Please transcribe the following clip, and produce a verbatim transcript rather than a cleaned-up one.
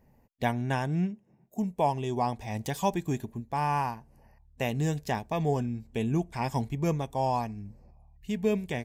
ดังนั้นคุณปองเลยวางแผนจะเข้าไปคุยกับคุณป้าแต่เนื่องจากป้ามนเป็นลูกค้าของพี่เบิ้มมาก่อนพี่เบิ้มแก